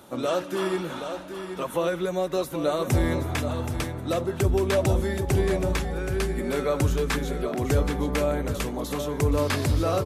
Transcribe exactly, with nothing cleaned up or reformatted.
Λατίν, τραφάει βλέμματα στην Αθήνα. Λάμπει πιο πολύ από βιτρίνα. Γυναίκα που σε θύσει πιο πολύ από την κοκαίνα. Σώμα σαν σοκολάτι.